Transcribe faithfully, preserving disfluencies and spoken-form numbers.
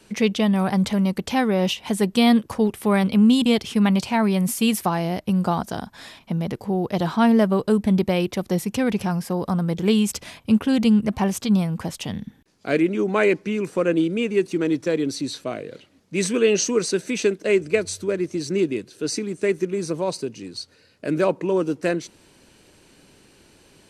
Secretary General Antonio Guterres has again called for an immediate humanitarian ceasefire in Gaza. He made a call at a high-level open debate of the Security Council on the Middle East, including the Palestinian question. I renew my appeal for an immediate humanitarian ceasefire. This will ensure sufficient aid gets to where it is needed, facilitate the release of hostages, and help lower the tension.